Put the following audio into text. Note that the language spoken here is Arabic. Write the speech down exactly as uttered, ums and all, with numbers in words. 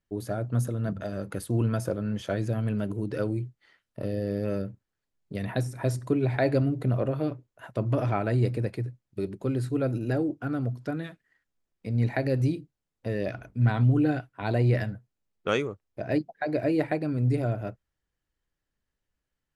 وساعات مثلا ابقى كسول مثلا مش عايز اعمل مجهود قوي. آه يعني حاسس حاسس كل حاجة ممكن اقراها هطبقها عليا كده كده ب- بكل سهولة لو انا مقتنع ان الحاجة دي آه معمولة عليا انا. ايوه. فاي حاجة اي حاجة من دي